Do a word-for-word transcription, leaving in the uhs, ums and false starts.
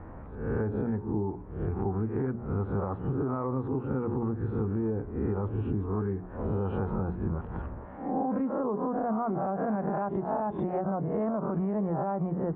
predsjedniku Republike da se raspusti Narodna skupština Republike Srbije i raspišu izbori za šesnaesti mart. U Briselu sutra novi sastanak Dačić-Tači, jedno od tema formiranje zajednice